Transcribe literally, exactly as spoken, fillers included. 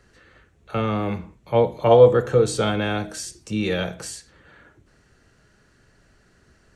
um, all, all over cosine x dx.